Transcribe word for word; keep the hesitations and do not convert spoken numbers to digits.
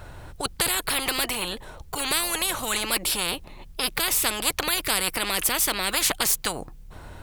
उत्तराखंडमधील कुमाऊनी होळीमध्ये एका संगीतमय कार्यक्रमाचा समावेश असतो.